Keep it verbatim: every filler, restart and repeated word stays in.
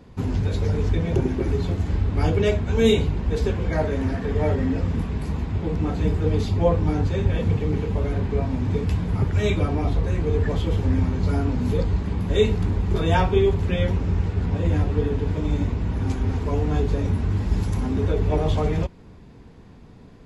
त्यसको लागि तिमी भन्नुपर्दैछु भाइ पनि एकदमै त्यस्तै प्रकारले यहाँको गयो भने कोकमा चाहिँ एकदमै स्पोर्ट मान्छे है मिठो मिठो पकाएर खुवाउनुहुन्थ्यो आफ्नै घरमा सधैँभरि बसोस् भन्ने उहाँले चाहनुहुन्थ्यो है तर यहाँको यो प्रेम है यहाँको एउटा पनि पाउनाइ चाहिँ हामीले त गर्न सकेनौँ।